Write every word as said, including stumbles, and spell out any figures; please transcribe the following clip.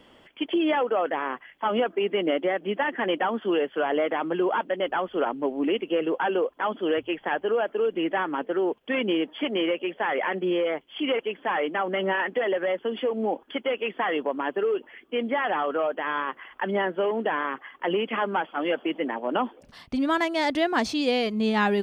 ထိထိရောက်တော့ဒါဆောင်ရွက်ပေးတဲ့တဲ့ဒေသခံတွေတောင်းဆိုရဲဆိုတာလဲဒါမလိုအပ်ပဲနဲ့တောင်းဆိုတာမဟုတ်ဘူးလေတကယ်လို့အဲ့လိုတောင်းဆိုတဲ့ကိစ္စသူတို့ကသူတို့ဒေသမှာသူတို့တွေ့နေဖြစ်နေတဲ့ကိစ္စတွေအန်ဒီရဲ့ရှိတဲ့ကိစ္စတွေနောက်နိုင်ငံအတွက်လည်းပဲဆုံးရှုံးမှုဖြစ်တဲ့ကိစ္စတွေပေါ်မှာသူတို့တင်ပြတာတော့ဒါအမြန်ဆုံးဒါအလေးထားမှဆောင်ရွက်ပေးတင်တာပေါ့နော်ဒီမြန်မာနိုင်ငံအတွင်းမှာရှိတဲ့နေရာတွေ